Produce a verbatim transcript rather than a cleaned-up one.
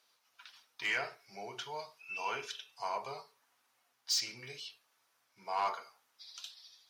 Der Motor läuft aber ziemlich mager.